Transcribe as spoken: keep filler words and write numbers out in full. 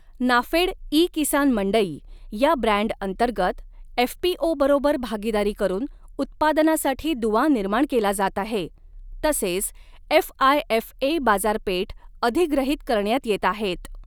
NAFED E किसान मंडई या ब्रँडअंतर्गत एफपीओबरोबर भागीदारी करून उत्पादनासाठी दुवा निर्माण केला जात आहे, तसेच एफआयएफए बाजारपेठ अधिग्रहित करण्यात येत आहेत.